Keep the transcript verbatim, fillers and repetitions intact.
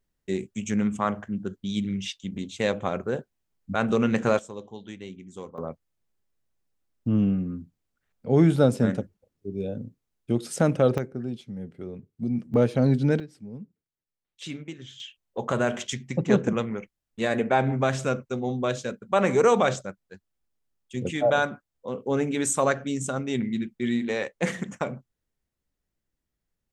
e, gücünün farkında değilmiş gibi şey yapardı. Ben de onun ne kadar salak olduğu ile ilgili zorbalardım. Hmm. O yüzden seni Aynen. tartakladı yani. Yoksa sen tartakladığı için mi yapıyordun? Bunun başlangıcı neresi bunun? Kim bilir? O kadar küçüktük ki hatırlamıyorum. Yani ben mi başlattım, o mu başlattı? Bana göre o başlattı. Ya Çünkü ben- ben o- onun gibi salak bir insan değilim. Gidip biriyle